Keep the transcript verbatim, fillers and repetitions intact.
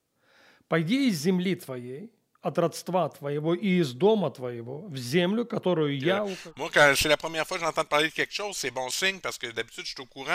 «Пойди из земли твоей, от родства твоего и из дома твоего, в землю, которую я...» Moi, quand c'est la première fois que j'entends parler de quelque chose, c'est bon signe, parce que d'habitude, je suis au courant.